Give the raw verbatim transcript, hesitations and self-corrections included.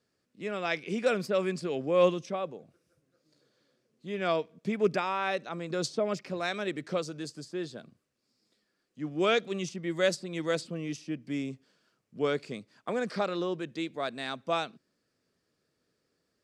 You know, like, he got himself into a world of trouble. You know, people died. I mean, there's so much calamity because of this decision. You work when you should be resting. You rest when you should be working. I'm going to cut a little bit deep right now, but